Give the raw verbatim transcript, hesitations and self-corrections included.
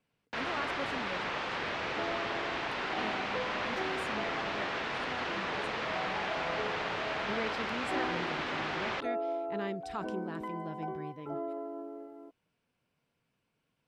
And the last person is I'm Rachel Deesa, I'm the director, and I'm talking, laughing, loving, breathing.